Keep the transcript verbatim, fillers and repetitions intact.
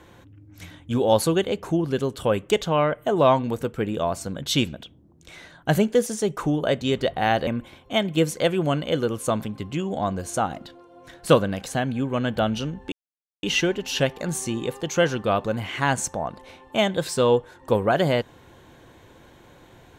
You also get a cool little toy guitar along with a pretty awesome achievement. I think this is a cool idea to add in and gives everyone a little something to do on the side. So the next time you run a dungeon, be sure to check and see if the treasure goblin has spawned, and if so, go right ahead